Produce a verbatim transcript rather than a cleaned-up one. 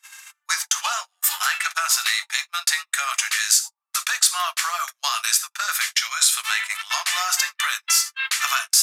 With twelve high-capacity pigment ink cartridges, the Pixma Pro one is the perfect choice for making long-lasting prints of